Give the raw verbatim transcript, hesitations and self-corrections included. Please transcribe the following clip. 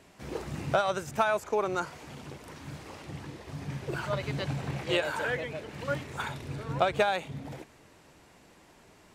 Oh, there's tails caught in the... Want to get the... Yeah. yeah. Okay.